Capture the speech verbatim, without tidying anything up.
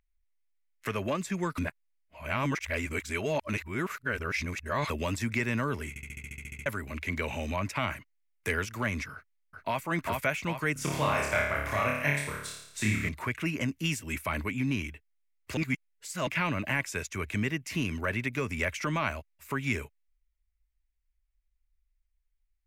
For the ones who work now, the ones who get in early, everyone can go home on time. There's Grainger, offering professional-grade supplies backed by product experts so you can quickly and easily find what you need. Plus, we count on access to a committed team ready to go the extra mile for you.